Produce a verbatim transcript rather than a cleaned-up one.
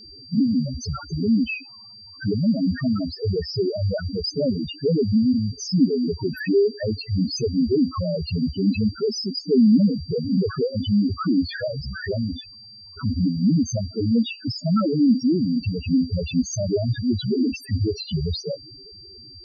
It's not an issue. The main concept of the stage will be sealed with fuel H V seventy engine for sixteen minutes before entering the cruise phase of flight. Company needs that for which the summer is used if you catch satellite was released to this year's